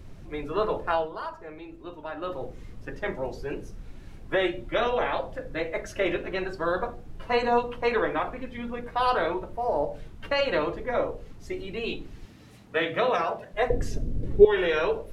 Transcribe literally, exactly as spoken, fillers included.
means little. Palatia means little by little. It's a temporal sense. They go out, they excate, again this verb, cato, catering, not to be confused with cato, the fall, cato, to go, C E D. They go out, ex poilio,